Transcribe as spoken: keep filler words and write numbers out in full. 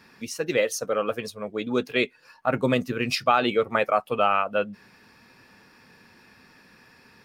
vista diversa, però alla fine sono quei due o tre argomenti principali che ormai tratto da... da...